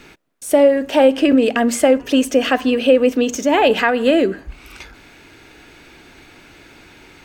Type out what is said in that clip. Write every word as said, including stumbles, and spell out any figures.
So, Kei Ikumi, I'm so pleased to have you here with me today. How are you?